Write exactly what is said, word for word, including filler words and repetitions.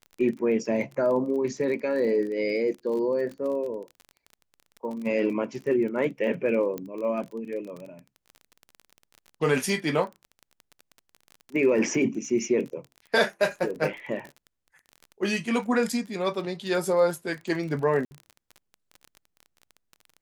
y pues ha estado muy cerca de, de todo eso con el Manchester United, pero no lo ha podido lograr. Con el City, ¿no? Digo, el City, sí, cierto. Oye, qué locura el City, ¿no? También que ya se va este Kevin De Bruyne.